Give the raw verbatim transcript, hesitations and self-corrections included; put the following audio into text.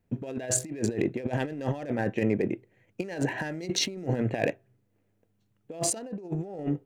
فوتبال دستی بذارید یا به همه ناهار مجانی بدید. این از همه چی مهمتره. داستان دوم